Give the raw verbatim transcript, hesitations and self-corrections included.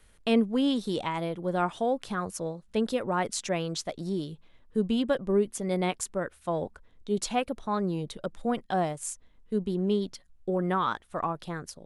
And we, he added, with our whole counsel, think it right strange that ye, who be but brutes and inexpert folk, do take upon you to appoint us, who be meet or not for our counsel.